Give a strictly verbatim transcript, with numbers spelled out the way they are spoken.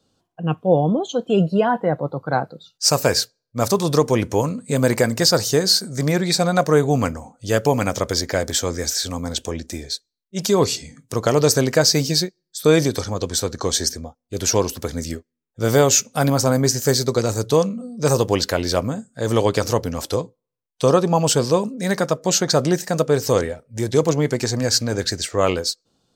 Να πω όμως ότι εγγυάται από το κράτος. Σαφές. Με αυτόν τον τρόπο λοιπόν, οι αμερικανικές αρχές δημιούργησαν ένα προηγούμενο για επόμενα τραπεζικά επεισόδια στις Ηνωμένες Πολιτείες. Ή και όχι, προκαλώντας τελικά σύγχυση στο ίδιο το χρηματοπιστωτικό σύστημα για τους όρους του παιχνιδιού. Βεβαίως, αν ήμασταν εμείς στη θέση των καταθετών, δεν θα το πολύ σκαλίζαμε, εύλογο και ανθρώπινο αυτό. Το ερώτημα όμως εδώ είναι κατά πόσο εξαντλήθηκαν τα περιθώρια, διότι όπως μου είπε και σε μια συνέντευξη της προάλλες